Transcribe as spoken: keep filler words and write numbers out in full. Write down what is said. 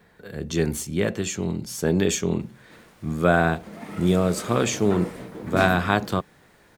جنسیتشون، سنشون و نیازهاشون و حتی